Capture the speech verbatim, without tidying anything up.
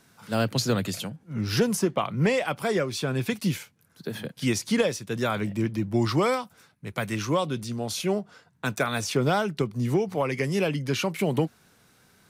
La réponse est dans la question. Je ne sais pas. Mais après, il y a aussi un effectif. Tout à fait. Qui est ce qu'il est, c'est-à-dire avec des, des beaux joueurs, mais pas des joueurs de dimension internationale, top niveau, pour aller gagner la Ligue des Champions. Donc,